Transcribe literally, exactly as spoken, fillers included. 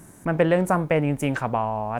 มันเป็นเรื่องจำเป็นจริงๆค่ะบอส